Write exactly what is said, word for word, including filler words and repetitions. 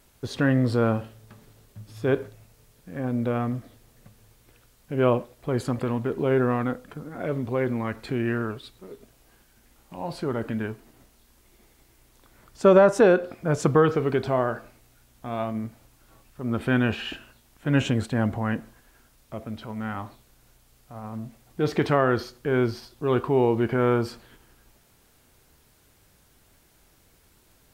the strings uh, sit, and um, maybe I'll play something a little bit later on it, because I haven't played in like two years, but I'll see what I can do. So that's it. That's the birth of a guitar, um, from the finish, finishing standpoint up until now. Um, this guitar is, is really cool because